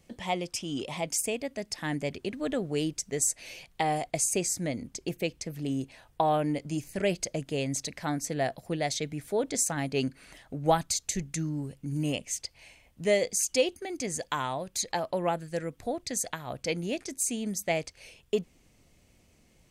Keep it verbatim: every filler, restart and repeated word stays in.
municipality had said at the time that it would await this uh, assessment effectively on the threat against Councillor Kgolashe before deciding what to do next. The statement is out, uh, or rather the report is out, and yet it seems that it